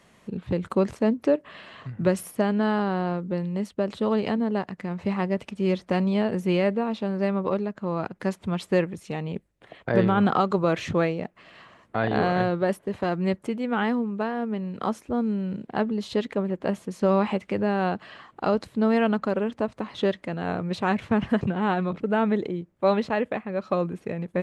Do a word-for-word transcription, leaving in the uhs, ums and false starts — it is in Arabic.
في الكول سنتر. مهم. بس انا بالنسبة لشغلي انا لا، كان في حاجات كتير تانية زيادة، عشان زي ما بقولك هو كاستمر سيرفيس يعني بمعنى ايوه اكبر شوية. ايوه ايوه. آه بس فبنبتدي معاهم بقى من اصلا قبل الشركة ما تتأسس. هو واحد كده out of nowhere انا قررت افتح شركة، انا مش عارفة انا المفروض اعمل ايه، فهو مش عارف اي حاجة خالص يعني.